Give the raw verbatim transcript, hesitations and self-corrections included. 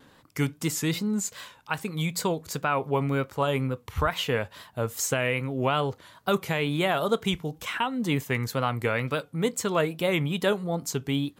good decisions. I think you talked about when we were playing the pressure of saying, well, okay, yeah, other people can do things when I'm going, but mid to late game, you don't want to be